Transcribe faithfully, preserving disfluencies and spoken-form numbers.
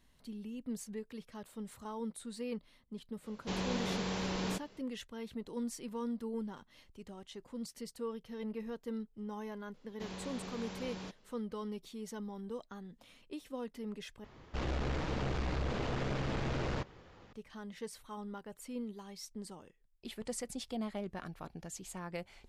die Lebenswirklichkeit von Frauen zu sehen, nicht nur von katholischen. Das sagt im Gespräch mit uns Yvonne Dohna. Die deutsche Kunsthistorikerin gehört dem neu ernannten Redaktionskomitee von Donne Chiesa Mondo an. Ich wollte im Gespräch Vatikanisches Frauenmagazin leisten soll. Ich würde das jetzt nicht generell beantworten, dass ich sage,